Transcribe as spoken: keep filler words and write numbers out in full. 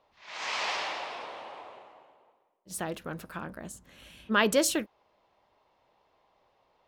I decided to run for Congress. My district